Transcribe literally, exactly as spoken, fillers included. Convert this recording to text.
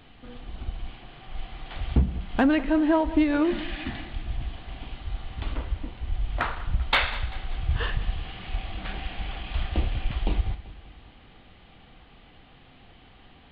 I'm going to come help you.